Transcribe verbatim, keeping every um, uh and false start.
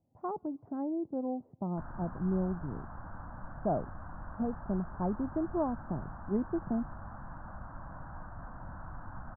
probably tiny little spots of mildew. So, take some hydrogen peroxide, three percent,